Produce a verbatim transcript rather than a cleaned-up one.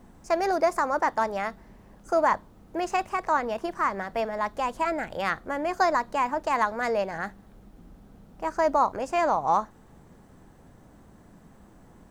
ฉันไม่รู้ด้วยซ้ำว่าแบบตอนเนี้ยคือแบบไม่ใช่แค่ตอนเนี้ยที่ผ่านมาเป็นมันรักแกแค่ไหนอ่ะมันไม่เคยรักแกเท่าแกรักมันเลยนะแกเคยบอกไม่ใช่หรอ